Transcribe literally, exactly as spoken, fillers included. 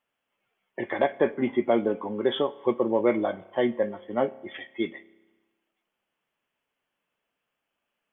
El carácter principal del congreso fue promover la amistad internacional y festines.